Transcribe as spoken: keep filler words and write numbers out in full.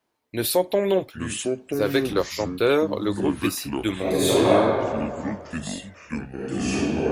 Ne s'entendant plus avec leur chanteur, le groupe décide de monter.